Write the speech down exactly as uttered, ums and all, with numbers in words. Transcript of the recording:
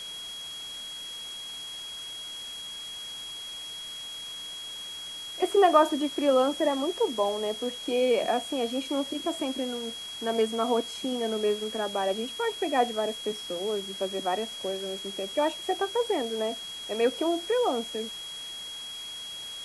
Esse negócio de freelancer é muito bom, né? Porque, assim, a gente não fica sempre num- na mesma rotina, no mesmo trabalho. A gente pode pegar de várias pessoas e fazer várias coisas ao mesmo tempo, que eu acho que você tá fazendo, né? É meio que um freelancer.